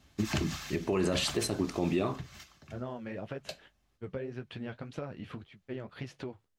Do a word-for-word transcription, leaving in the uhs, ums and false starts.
Et pour les acheter, ça coûte combien? Ah non, mais en fait, tu peux pas les obtenir comme ça. Il faut que tu payes en cristaux.